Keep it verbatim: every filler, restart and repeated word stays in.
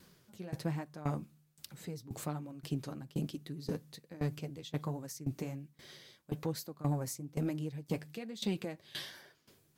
illetve hát a Facebook falamon kint vannak ilyen kitűzött kérdések, ahova szintén, vagy posztok, ahova szintén megírhatják a kérdéseiket.